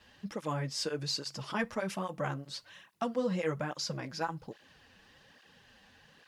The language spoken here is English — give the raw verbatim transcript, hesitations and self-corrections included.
provides services to high-profile brands, and we'll hear about some examples.